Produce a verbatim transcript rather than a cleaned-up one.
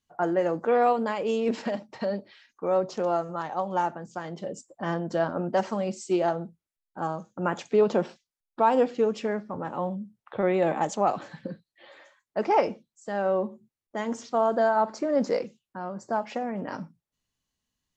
a little girl, naive, and then grow to uh, my own lab and scientist. And uh, I'm definitely see um, uh, a much beautiful, brighter future for my own career as well. Okay, so thanks for the opportunity. I'll stop sharing now.